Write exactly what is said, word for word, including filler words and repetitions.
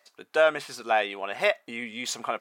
The dermis is the layer you want to hit. You use some kind of